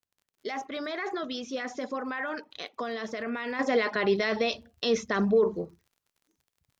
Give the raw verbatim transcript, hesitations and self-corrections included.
Las primeras novicias se formaron con las Hermanas de la Caridad de Estrasburgo.